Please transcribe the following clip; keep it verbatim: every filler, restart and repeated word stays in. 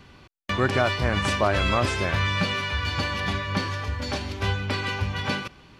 Bert got pants by a Mustang.